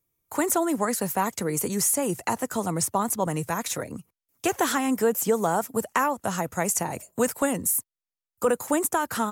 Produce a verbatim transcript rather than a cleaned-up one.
Quince only works with factories that use safe, ethical, and responsible manufacturing. Get the high-end goods you'll love without the high price tag with Quince. Go to quince dot com.